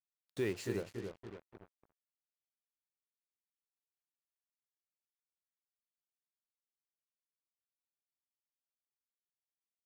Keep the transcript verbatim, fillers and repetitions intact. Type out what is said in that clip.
对，是的，是的，是的。